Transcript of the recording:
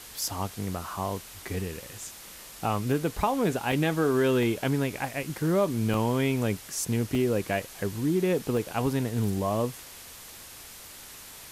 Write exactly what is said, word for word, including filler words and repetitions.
talking about how good it is. Um, the, the problem is I never really, I mean, like, I, I grew up knowing, like, Snoopy, like, I, I read it, but, like, I wasn't in love